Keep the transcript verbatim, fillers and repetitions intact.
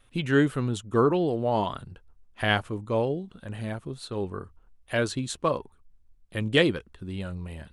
He drew from his girdle a wand, half of gold and half of silver, as he spoke, and gave it to the young man.